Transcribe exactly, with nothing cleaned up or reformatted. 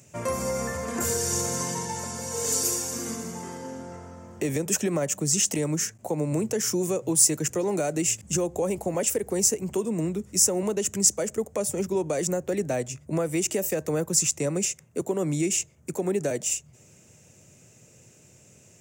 Eventos climáticos extremos, como muita chuva ou secas prolongadas, já ocorrem com mais frequência em todo o mundo e são uma das principais preocupações globais na atualidade, uma vez que afetam ecossistemas, economias e comunidades.